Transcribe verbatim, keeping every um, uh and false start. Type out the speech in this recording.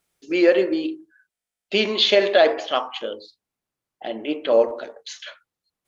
be very weak, thin shell type structures, and it all collapsed.